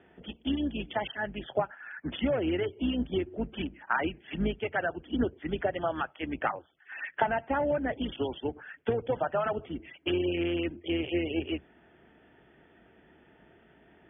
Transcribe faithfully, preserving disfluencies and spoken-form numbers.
kuti ingi chashandiswa ndiyo here ingi yekuti haidzimike kana kuti inodzimika nemamachemicals. Kana taona izvozvo tobva taona kuti